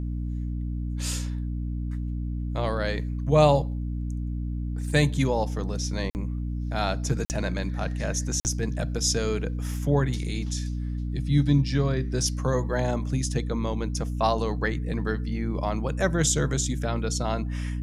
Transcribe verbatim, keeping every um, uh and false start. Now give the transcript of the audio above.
All right. Well, thank you all for listening uh, to the Tenet Men podcast. This has been episode forty-eight. If you've enjoyed this program, please take a moment to follow, rate, and review on whatever service you found us on.